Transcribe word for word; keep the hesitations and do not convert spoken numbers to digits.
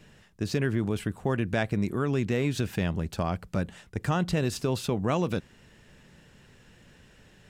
This interview was recorded back in the early days of Family Talk, but the content is still so relevant.